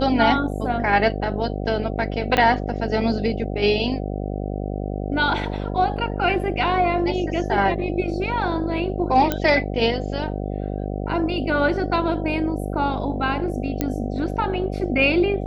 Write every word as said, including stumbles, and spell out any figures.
né? Nossa. O cara tá botando pra quebrar, tá fazendo uns vídeos bem Não, outra coisa que. Ai, amiga, você tá me necessários. vigiando, hein? Porque Com certeza, Amiga, hoje eu tava vendo os co- vários vídeos justamente dele